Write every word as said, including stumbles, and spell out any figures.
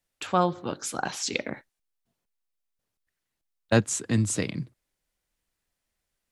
twelve books last year. That's insane.